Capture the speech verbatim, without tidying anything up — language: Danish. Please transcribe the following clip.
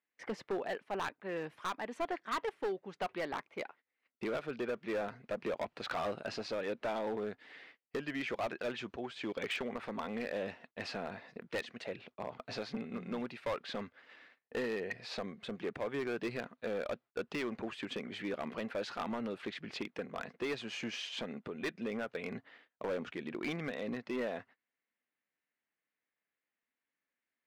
skal spå alt for langt øh, frem. Er det så det rette fokus, der bliver lagt her? Det er i hvert fald det, der bliver, der bliver råbt og skrevet. Altså, så, ja, der er jo øh, heldigvis jo ret, relativt positive reaktioner fra mange af altså, Dansk Metal, og altså, sådan, nogle af de folk, som, øh, som, som bliver påvirket af det her. Øh, og, og det er jo en positiv ting, hvis vi rammer, rent faktisk rammer noget fleksibilitet den vej. Det, jeg synes, synes sådan på en lidt længere bane, og hvor jeg måske er lidt uenig med Anne, det er,